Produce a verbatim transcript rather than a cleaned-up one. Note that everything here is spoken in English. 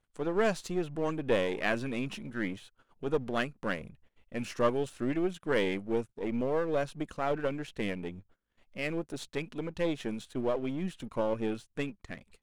For the rest, he is born today, as in ancient Greece, with a blank brain, and struggles through to his grave with a more or less beclouded understanding, and with distinct limitations to what we used to call his think tank.